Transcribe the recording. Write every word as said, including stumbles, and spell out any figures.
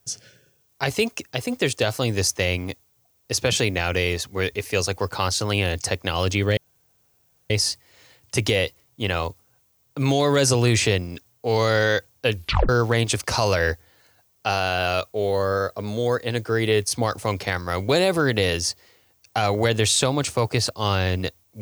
I think I think there's definitely this thing, especially nowadays, where it feels like we're constantly in a technology race to get, you know, more resolution or a deeper range of color uh, or a more integrated smartphone camera, whatever it is, uh, where there's so much focus on